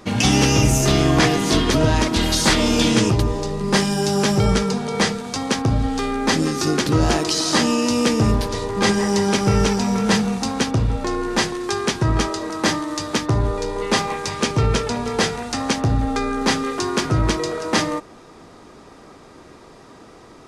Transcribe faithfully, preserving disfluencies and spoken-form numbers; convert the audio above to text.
Easy with the black sheep now, with the black sheep now.